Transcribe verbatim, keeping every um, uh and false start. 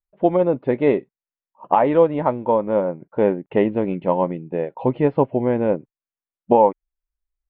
보면은 되게 아이러니한 거는 그 개인적인 경험인데 거기에서 보면은 뭐